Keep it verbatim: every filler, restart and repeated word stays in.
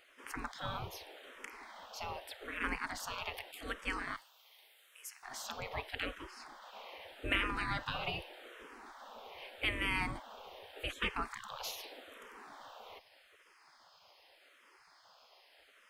from the palms. So it's right on the other side of the caligula. These are the cerebral peduncles. Mammillary body. And then the hypothalamus.